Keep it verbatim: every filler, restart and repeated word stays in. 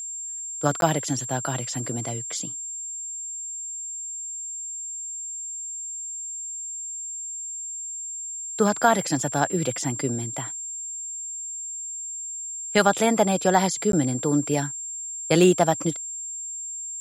tuhatkahdeksansataakahdeksankymmentäyksi. tuhatkahdeksansataayhdeksänkymmentä. He ovat lentäneet jo lähes kymmenen tuntia ja liitävät nyt